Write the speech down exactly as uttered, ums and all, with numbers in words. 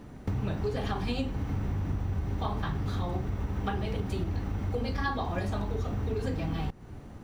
เหมือนกูจะทำให้ความฝันของเขามันไม่เป็นจริงกูไม่กล้าบอกเลยซ้ำว่ากูกูรู้สึกยังไง